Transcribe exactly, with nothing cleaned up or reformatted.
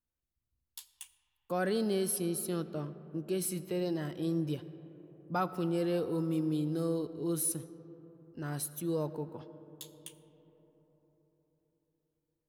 Kọrị na-esi ísì ụtọ nke sitere na India gbakwunyere omimi na ose na stew ọkụkọ.